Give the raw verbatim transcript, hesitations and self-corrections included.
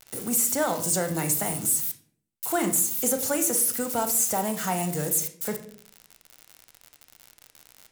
we still deserve nice things. Quince is a place to scoop up stunning high-end goods for